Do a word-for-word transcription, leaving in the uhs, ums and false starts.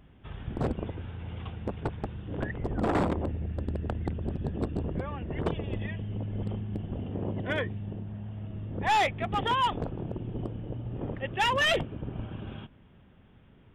¡Ey! ¿Qué pasó? ¿Está, güey?